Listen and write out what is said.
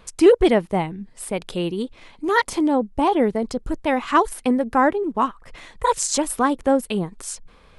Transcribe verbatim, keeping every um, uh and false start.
"Stupid of them," said Katy, "not to know better than to put their house in the garden walk. That's just like those ants."